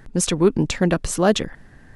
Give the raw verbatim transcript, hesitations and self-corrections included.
Mister Wooten turned up his ledger.